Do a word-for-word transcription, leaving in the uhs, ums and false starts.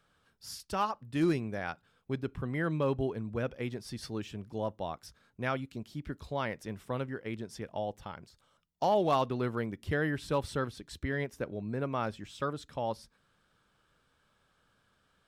Stop doing that with the premier mobile and web agency solution, Glovebox. Now you can keep your clients in front of your agency at all times, all while delivering the carrier self-service experience that will minimize your service costs